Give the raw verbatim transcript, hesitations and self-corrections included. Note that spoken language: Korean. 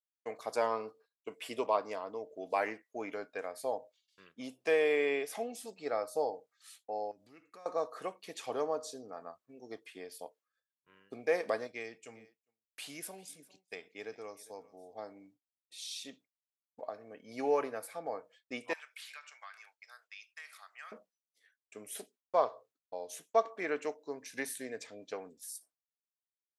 좀 가장 좀 비도 많이 안 오고 맑고 이럴 때라서 음. 이때 성수기라서 어 물가가 그렇게 저렴하지는 않아, 한국에 비해서. 음. 근데 만약에 좀 비성수기 때, 예를 들어서 뭐 한 십 뭐 아니면 이월이나 삼월, 근데 이때 좀 비가 좀 많이 오긴 한데 이때 가면 좀 숙박 어 숙박비를 조금 줄일 수 있는 장점은 있어.